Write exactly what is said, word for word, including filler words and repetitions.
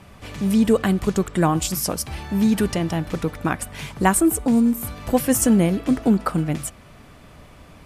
wie du ein Produkt launchen sollst, wie du denn dein Produkt magst. Lass uns uns professionell und unkonventionell